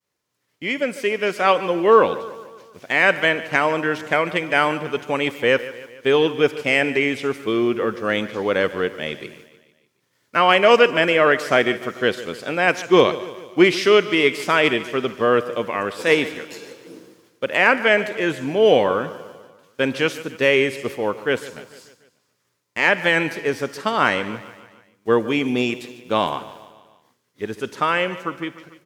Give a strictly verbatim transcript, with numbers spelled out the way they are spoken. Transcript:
You even see this out in the world, with Advent calendars counting down to the twenty-fifth, filled with candies or food or drink or whatever it may be. Now, I know that many are excited for Christmas, and that's good. We should be excited for the birth of our Savior. But Advent is more than just the days before Christmas. Advent is a time where we meet God. It is a time for,